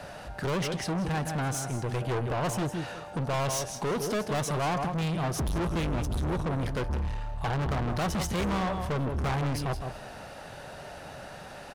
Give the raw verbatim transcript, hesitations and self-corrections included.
grösste Gesundheitsmesse in der Region Basel. Um was geht es dort? Was erwartet mich als Besucherin, als Besucher, wenn ich dort angehe? Und das ist das Thema von Prime News Up.